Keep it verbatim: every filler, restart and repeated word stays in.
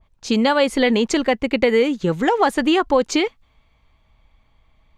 சின்ன வயசுல நீச்சல் கத்துக்கிட்டது எவ்ளோ வசதியா போச்சு.